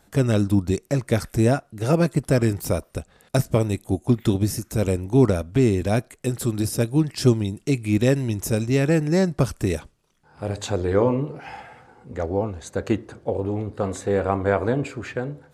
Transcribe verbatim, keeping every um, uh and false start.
kanaldude elkartea grabaketarentzat. Azparneko kulturbizitzaren gora beherak entzun dezagun Txomin Egiren mintzaldiaren lehen partea. Arratsaldeon, gauon, ez dakit ordu untan zeheran behar den, Xuxen.